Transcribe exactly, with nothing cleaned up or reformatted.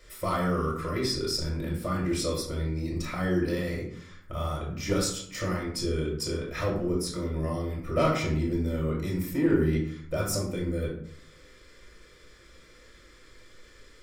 fire or crisis and, and find yourself spending the entire day uh, just trying to, to help what's going wrong in production, even though in theory, that's something that